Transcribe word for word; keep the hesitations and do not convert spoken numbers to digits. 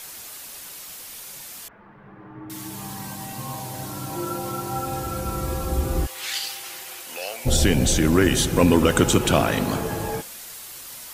Since erased from the records of time,